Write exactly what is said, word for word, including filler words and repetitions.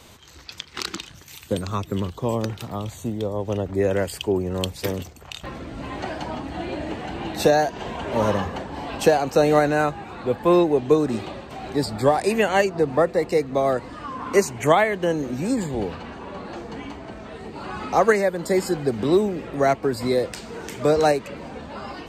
Gonna hop in my car. I'll see y'all when I get out of school, you know what I'm saying? Chat, oh, hold on. Chat, I'm telling you right now, the food with booty. It's dry. Even I ate the birthday cake bar. It's drier than usual. I already haven't tasted the blue wrappers yet, but like,